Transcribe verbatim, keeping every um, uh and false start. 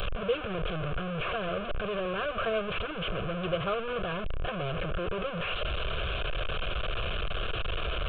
Abandonment syndrome on the side uttered a loud cry of astonishment when he beheld in the back a man completely dressed.